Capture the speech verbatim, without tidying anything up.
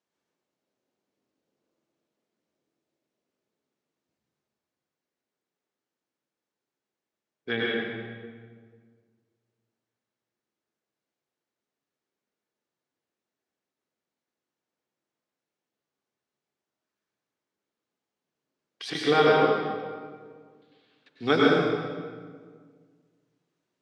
Sí. Sí, claro. No era